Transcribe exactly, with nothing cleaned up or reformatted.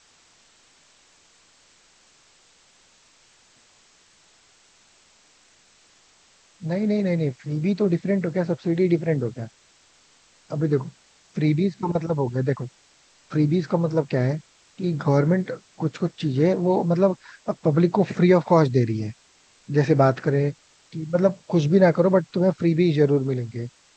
नहीं नहीं नहीं नहीं, फ्रीबी तो डिफरेंट हो गया, सब्सिडी डिफरेंट हो गया। अभी देखो, फ्रीबीज का मतलब हो गया, देखो फ्रीबीज का मतलब क्या है कि गवर्नमेंट कुछ कुछ चीजें वो मतलब पब्लिक को फ्री ऑफ कॉस्ट दे रही है। जैसे बात करें कि मतलब कुछ भी ना करो बट तुम्हें फ्री भी जरूर मिलेंगे।